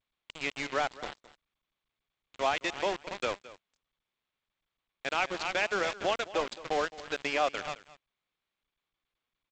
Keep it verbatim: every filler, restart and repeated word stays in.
and you wrestled. So I did both of those. And I was better at one of those sports than the other.